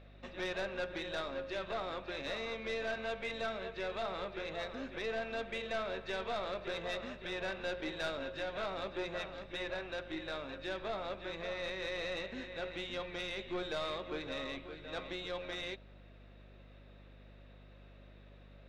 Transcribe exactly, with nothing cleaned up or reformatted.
मेरा नबी लाजवाब है, मेरा नबी लाजवाब है, मेरा नबी लाजवाब है, मेरा नबी लाजवाब है, मेरा नबी लाजवाब है। नबियों में गुलाब है, नबियों में